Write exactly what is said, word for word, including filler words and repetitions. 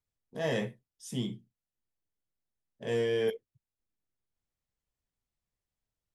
É, sim. É,